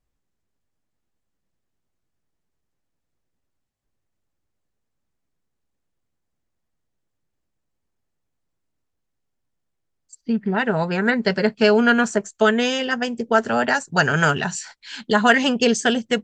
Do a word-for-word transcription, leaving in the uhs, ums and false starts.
Sí, claro, obviamente, pero es que uno no se expone las veinticuatro horas, bueno, no, las, las horas en que el sol esté